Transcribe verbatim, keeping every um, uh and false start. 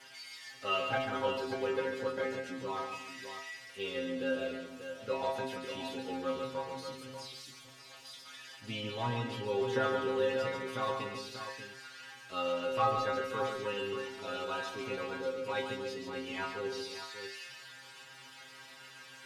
Uh, Patrick Mahomes is a way better quarterback that you block, and uh, the offensive piece will overall the offense. The Lions will travel to Atlanta to take on the Falcons. Uh, Falcons got their first win uh, last weekend over the Vikings in Minneapolis.